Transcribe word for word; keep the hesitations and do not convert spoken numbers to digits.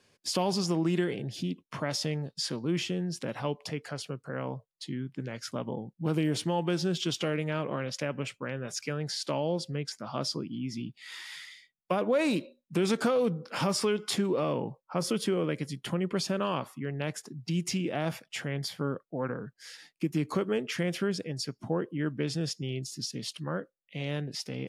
Stahls is the leader in heat pressing solutions that help take custom apparel to the next level. Whether you're a small business just starting out or an established brand that's scaling, Stahls makes the hustle easy. But wait, there's a code, Hustler twenty. Hustler twenty that gets you twenty percent off your next D T F transfer order. Get the equipment, transfers, and support your business needs to stay smart and stay